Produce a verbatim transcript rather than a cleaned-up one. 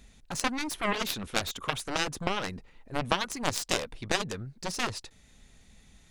A sudden inspiration flashed across the lad's mind, and advancing a step, he bade them desist.